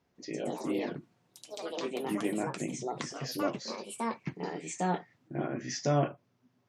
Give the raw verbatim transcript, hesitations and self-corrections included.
zero P M You get nothing. It's lost. Now if you start. Now if you start. Now if you start.